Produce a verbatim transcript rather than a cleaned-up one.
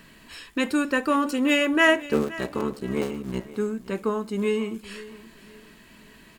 Mais tout a continué, mais tout a continué, mais tout a continué.